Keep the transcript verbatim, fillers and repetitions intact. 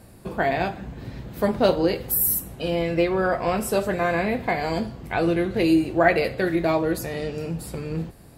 crab from Publix, and they were on sale for nine ninety a pound. I literally paid right at thirty dollars and some